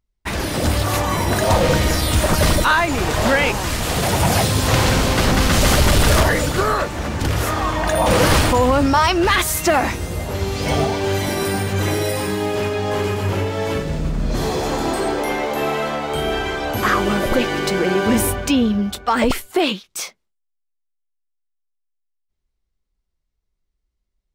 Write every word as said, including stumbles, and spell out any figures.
I need a drink! For my master! Our victory was deemed by fate.